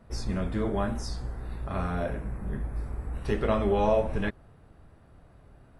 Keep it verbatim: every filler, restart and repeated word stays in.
You know, do it once, uh, tape it on the wall. The next